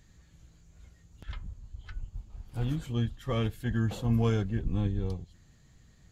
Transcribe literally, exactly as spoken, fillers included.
I usually try to figure some way of getting a uh,